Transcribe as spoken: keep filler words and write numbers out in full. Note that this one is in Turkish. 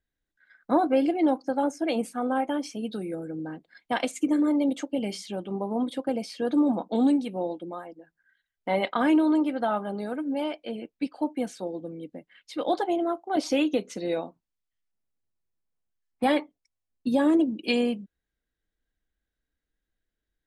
Ama belli bir noktadan sonra insanlardan şeyi duyuyorum ben. Ya, eskiden annemi çok eleştiriyordum, babamı çok eleştiriyordum ama onun gibi oldum aynı. Yani, aynı onun gibi davranıyorum ve, eee, bir kopyası oldum gibi. Şimdi o da benim aklıma şeyi getiriyor. Yani yani, eee